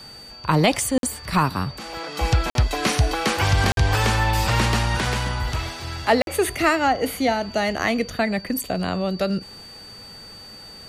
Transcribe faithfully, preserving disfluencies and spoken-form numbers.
Alexis Cara. Alexis Cara ist ja dein eingetragener Künstlername und dann